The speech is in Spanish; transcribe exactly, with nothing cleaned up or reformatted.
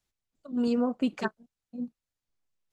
Un mimo picante.